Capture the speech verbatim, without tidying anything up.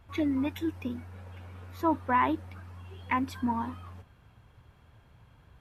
such a little thing, so bright and small.